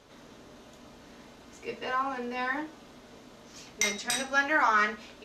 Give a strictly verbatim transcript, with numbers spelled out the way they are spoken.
Just get that all in there. And then turn the blender on.